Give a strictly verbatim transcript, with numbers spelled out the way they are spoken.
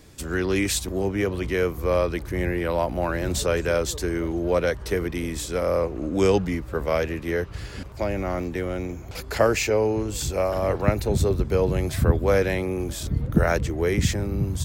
released, we'll be able to give uh, the community a lot more insight as to what activities uh, will be provided here. Plan on doing car shows, uh, rentals of the buildings for weddings, graduations,